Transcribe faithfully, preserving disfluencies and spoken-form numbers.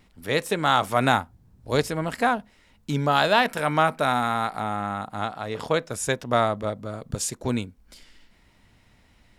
ועצם ההבנה, או עצם המחקר, היא מעלה את רמת ה- ה- ה- היכולת לשאת ב- ב- ב- בסיכונים.